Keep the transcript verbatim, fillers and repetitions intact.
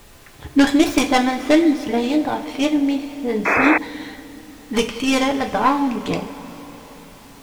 Nutni si tama-nsen mmeslayen ɣef tirmit-nsen deg tira Ladɣa Ungal.